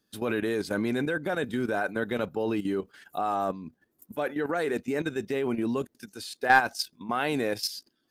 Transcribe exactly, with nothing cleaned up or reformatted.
what it is. I mean, and they're going to do that, and they're going to bully you. Um, but you're right. At the end of the day, when you looked at the stats minus